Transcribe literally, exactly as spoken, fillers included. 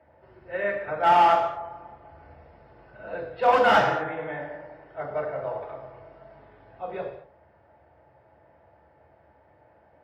एक हजार चौदह हिजरी में अकबर का दौर था। अब यह